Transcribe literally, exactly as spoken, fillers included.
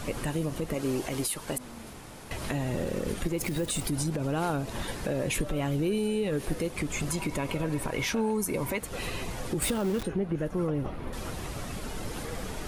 T'arrives en fait à les, à les surpasser. Euh, peut-être que toi tu te dis bah voilà euh, je peux pas y arriver, euh, peut-être que tu te dis que t'es incapable de faire les choses, et en fait au fur et à mesure tu vas te mettre des bâtons dans les roues.